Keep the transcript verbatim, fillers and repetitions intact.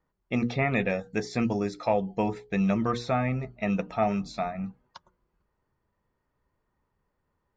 In Canada, the symbol is called both the number sign and the pound sign.